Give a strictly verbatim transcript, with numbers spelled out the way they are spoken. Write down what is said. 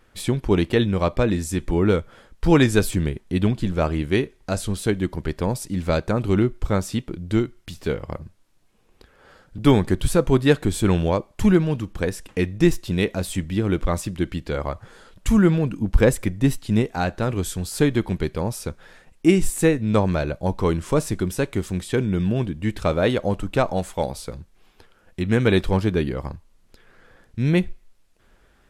pour lesquelles il n'aura pas les épaules pour les assumer. Et donc il va arriver à son seuil de compétence, il va atteindre le principe de Peter. Donc tout ça pour dire que selon moi, tout le monde ou presque est destiné à subir le principe de Peter. Tout le monde ou presque est destiné à atteindre son seuil de compétence et c'est normal. Encore une fois, c'est comme ça que fonctionne le monde du travail, en tout cas en France. Et même à l'étranger d'ailleurs. Mais